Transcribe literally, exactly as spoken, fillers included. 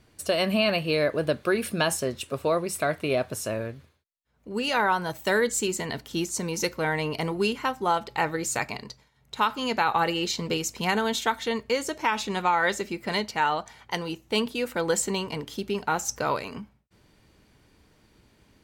And Hannah here with a brief message before we start the episode. We are on the third season of Keys to Music Learning, and we have loved every second. Talking about audiation-based piano instruction is a passion of ours, if you couldn't tell, and we thank you for listening and keeping us going.